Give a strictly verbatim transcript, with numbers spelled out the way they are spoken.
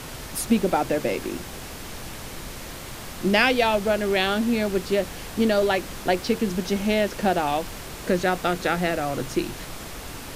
speak about their baby. Now y'all run around here with your, you know, like like chickens with your heads cut off because y'all thought y'all had all the teeth.